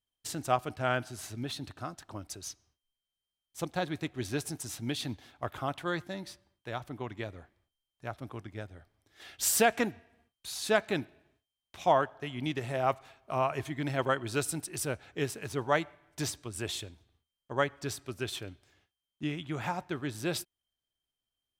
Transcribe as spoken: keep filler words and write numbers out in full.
Resistance oftentimes is submission to consequences. Sometimes we think resistance and submission are contrary things. They often go together. They often go together. Second, second part that you need to have uh, if you're going to have right resistance is a, is, is a right disposition. A right disposition. You, you have to resist